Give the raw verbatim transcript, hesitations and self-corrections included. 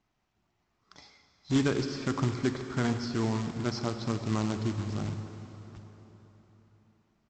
Jeder ist für Konfliktprävention, weshalb sollte man dagegen sein?